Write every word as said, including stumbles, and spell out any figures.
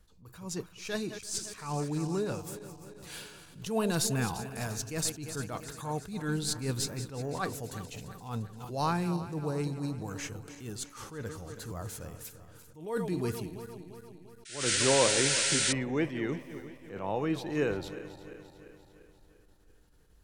because it shapes how we live. Join us now as guest speaker Doctor Carl Peters gives a delightful teaching on why the way we worship is critical to our faith. The Lord be with you. What a joy to be with you. It always is.